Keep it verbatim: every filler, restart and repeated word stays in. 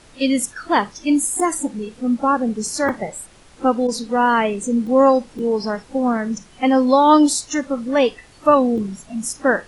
It is cleft incessantly from bottom to surface. Bubbles rise and whirlpools are formed, and a long strip of lake foams and spurts.